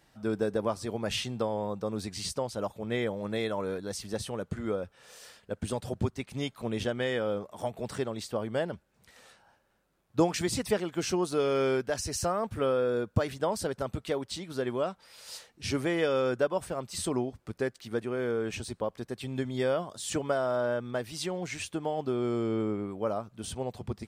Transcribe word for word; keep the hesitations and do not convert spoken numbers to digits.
de, de, d'avoir zéro machine dans, dans nos existences, alors qu'on est, on est dans le, la civilisation la plus, euh, la plus anthropotechnique qu'on ait jamais euh, rencontrée dans l'histoire humaine. Donc je vais essayer de faire quelque chose euh, d'assez simple, euh, pas évident, ça va être un peu chaotique, vous allez voir. Je vais euh, d'abord faire un petit solo, peut-être qui va durer, euh, je sais pas, peut-être une demi-heure, sur ma, ma vision justement de, voilà, de ce monde anthropotechnique.